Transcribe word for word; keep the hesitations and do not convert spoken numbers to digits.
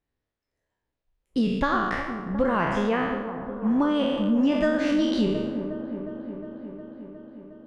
Итак, братья, мы не должники.